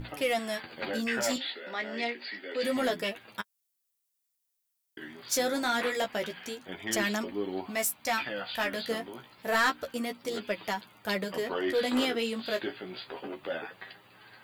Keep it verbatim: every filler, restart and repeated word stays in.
കിഴങ്ങ്, ഇഞ്ചി, മഞ്ഞൾ, കുരുമുളക്, ചെറുനാരുള്ള പരുത്തി, ചണം, മെസ്റ്റ, കടുക്, റാപ്പ് ഇനത്തിൽപ്പെട്ട കടുക് തുടങ്ങിയവയും